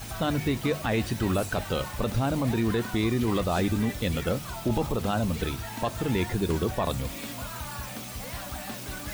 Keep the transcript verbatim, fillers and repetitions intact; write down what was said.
സ്ഥാനത്തേക്ക് അയച്ചിട്ടുള്ള കത്ത് പ്രധാനമന്ത്രിയുടെ പേരിലുള്ളതായിരുന്നു എന്നത് ഉപപ്രധാനമന്ത്രി പത്രലേഖകരോട് പറഞ്ഞു.